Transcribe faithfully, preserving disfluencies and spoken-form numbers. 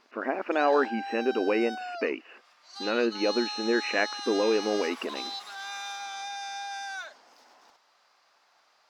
For half an hour he sent it away into space, none of the others in their shacks below him awakening.